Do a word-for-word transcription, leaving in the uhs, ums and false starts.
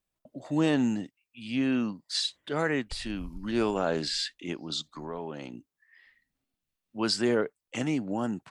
When you started to realize it was growing, was there any one